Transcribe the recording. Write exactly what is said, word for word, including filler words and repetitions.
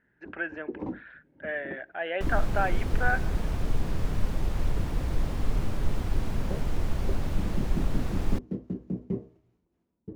Por exemplo, é, a E A tá, tá aí pra...